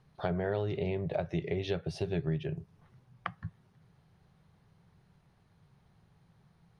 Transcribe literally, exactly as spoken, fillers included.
Primarily aimed at the Asia-Pacific region.